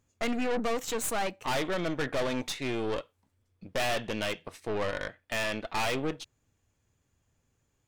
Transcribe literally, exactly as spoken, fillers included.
And we were both just like... I remember going to bed the night before, and I would